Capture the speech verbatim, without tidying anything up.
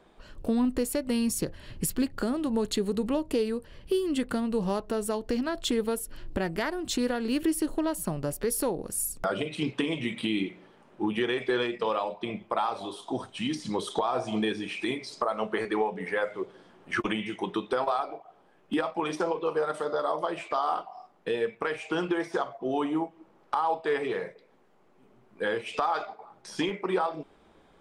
com antecedência, explicando o motivo do bloqueio e indicando rotas alternativas para garantir a livre circulação das pessoas. A gente entende que o direito eleitoral tem prazos curtíssimos, quase inexistentes, para não perder o objeto jurídico tutelado, e a Polícia Rodoviária Federal vai estar é, prestando esse apoio ao T R E. É, está sempre